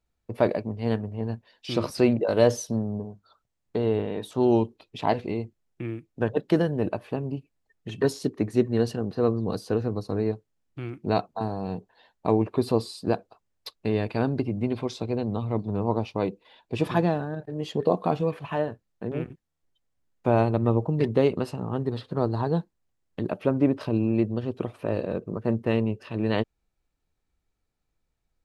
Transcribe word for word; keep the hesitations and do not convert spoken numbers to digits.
يفاجئك من هنا من هنا، مم. شخصية، رسم، إيه، صوت، مش عارف ايه. مم. ده غير كده ان الافلام دي مش بس بتجذبني مثلا بسبب المؤثرات البصرية، مم. لا آه، او القصص، لا، هي كمان بتديني فرصة كده ان اهرب من الواقع شوية، بشوف مم. حاجة مش متوقع اشوفها في الحياة، فاهمني؟ مم. فلما بكون متضايق مثلا أو عندي مشاكل ولا حاجة، الافلام دي بتخلي دماغي تروح في في مكان تاني، تخليني